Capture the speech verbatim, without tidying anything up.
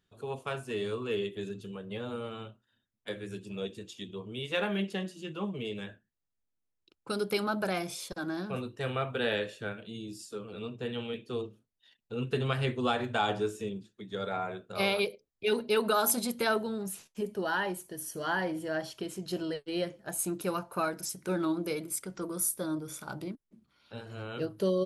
O que eu vou fazer? Eu leio, às vezes de manhã, às vezes de noite antes de dormir. Geralmente antes de dormir, né? Quando tem uma brecha, né? Quando tem uma brecha, isso. Eu não tenho muito. Eu não tenho uma regularidade, assim, tipo, de horário e tal. É, eu, eu gosto de ter alguns rituais pessoais. Eu acho que esse de ler assim que eu acordo se tornou um deles que eu tô gostando, sabe? Eu Aham. tô